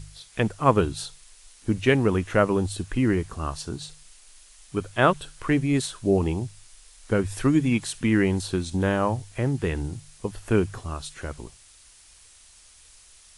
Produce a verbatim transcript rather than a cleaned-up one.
and others, who generally travel in superior classes, without previous warning, go through the experiences now and then of third-class travel.